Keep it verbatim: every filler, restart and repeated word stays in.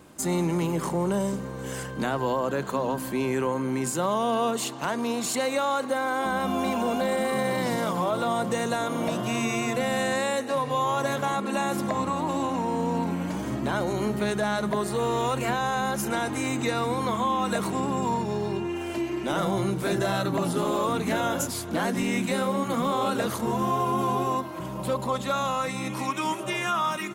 سین میخونه نوار کافی رو میذاش همیشه یادم میمونه. حالا دلم میگیره دوباره قبل از غروب، نه اون پدر بزرگ هست نه دیگه اون حال خوب، نه اون پدر بزرگ هست نه دیگه اون حال خوب. تو کجایی کدوم دیاری